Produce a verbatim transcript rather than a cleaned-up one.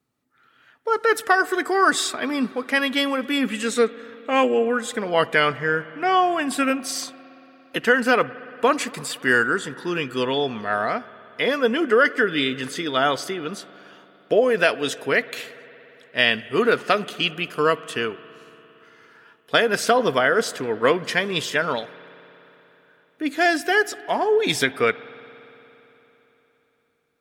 But that's par for the course. I mean, what kind of game would it be if you just said, oh, well, we're just going to walk down here. No incidents. It turns out a bunch of conspirators, including good old Mara, and the new director of the agency, Lyle Stevens. Boy, that was quick. And who'd have thunk he'd be corrupt too? Plan to sell the virus to a rogue Chinese general. Because that's always a good